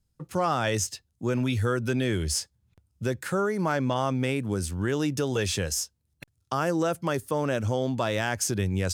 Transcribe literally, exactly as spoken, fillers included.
surprised when we heard the news. The curry my mom made was really delicious. I left my phone at home by accident yesterday.